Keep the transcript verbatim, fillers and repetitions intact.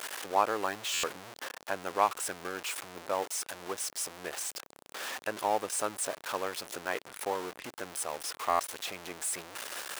The water line shortened, and the rocks emerged from the belts and wisps of mist, and all the sunset colors of the night before repeat themselves across the changing scene.